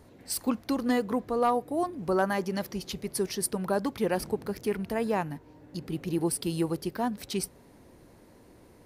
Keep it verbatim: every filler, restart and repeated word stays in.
Скульптурная группа Лаокоон была найдена в тысяча пятьсот шестом году при раскопках терм Трояна и при перевозке ее в Ватикан в честь